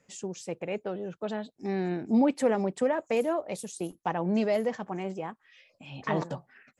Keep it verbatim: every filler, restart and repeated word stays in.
sus secretos y sus cosas, mmm, muy chula, muy chula, pero eso sí, para un nivel de japonés ya eh, claro. alto.